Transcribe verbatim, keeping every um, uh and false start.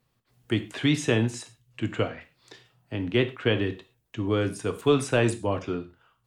Pick three cents to try and get credit towards a full-size bottle